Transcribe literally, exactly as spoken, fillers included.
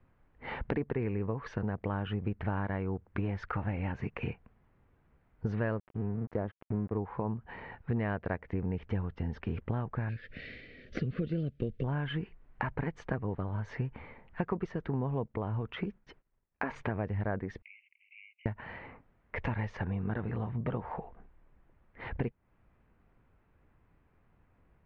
Pri prílivoch sa na pláži vytvárajú pieskové jazyky s veľkým, ťažkým bruchom v neatraktívnych tehotenských plavkách. Som chodila po pláži a predstavovala si, ako by sa tu mohlo plahočiť a stavať hrady z piesku, ktoré sa mi mrvilo v bruchu. Pri